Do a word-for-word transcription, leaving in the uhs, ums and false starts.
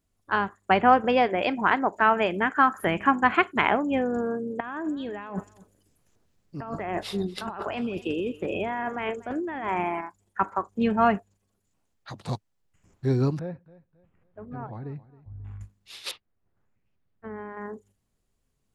À, vậy thôi, bây giờ để em hỏi anh một câu để nó không sẽ không có hack não như đó nhiều đâu. Ừ. Câu để, ừ, câu hỏi của em thì chỉ sẽ mang tính đó là học thuật nhiều thôi. Học thuật ghê gớm thế. Đúng Em rồi. hỏi đi. À,